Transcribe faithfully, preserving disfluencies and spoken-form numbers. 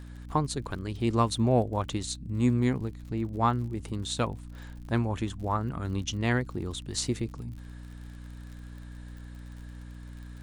Consequently, he loves more what is numerically one with himself than what is one only generically or specifically.